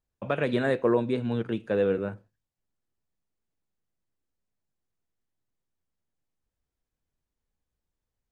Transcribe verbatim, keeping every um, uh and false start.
La papa rellena de Colombia es muy rica, de verdad.